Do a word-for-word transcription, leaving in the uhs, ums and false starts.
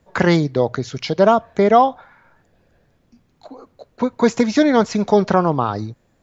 credo che succederà, però qu- queste visioni non si incontrano mai.